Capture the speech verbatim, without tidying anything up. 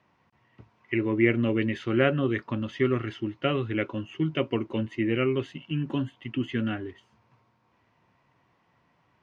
El gobierno venezolano desconoció los resultados de la consulta por considerarlos inconstitucionales.